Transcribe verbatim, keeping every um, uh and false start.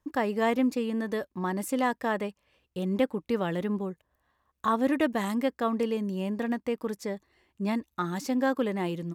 കൈകാര്യം ചെയ്യുന്നത് മനസിലാക്കാതെ എൻറെ കുട്ടി വളരുമ്പോൾ അവരുടെ ബാങ്ക് അക്കൗണ്ടിലെ നിയന്ത്രണത്തെക്കുറിച്ച് ഞാൻ ആശങ്കാകുലനായിരുന്നു.